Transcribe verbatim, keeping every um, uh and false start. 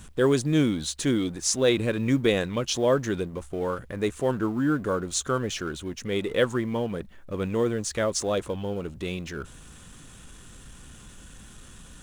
There was news, too, that Slade had a new band much larger than before, and they formed a rearguard of skirmishers which made every moment of a Northern scout's life a moment of danger.